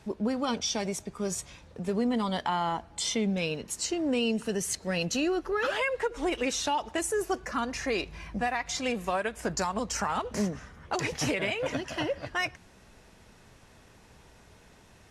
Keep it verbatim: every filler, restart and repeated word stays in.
We won't show this because the women on it are too mean. It's too mean for the screen. Do you agree? I am completely shocked. This is the country that actually voted for Donald Trump. Mm. Are we kidding? Okay. Like.